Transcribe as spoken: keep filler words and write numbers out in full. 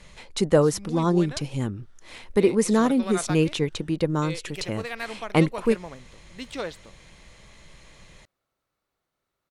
to those belonging to him, but it was not in his nature to be demonstrative and quick.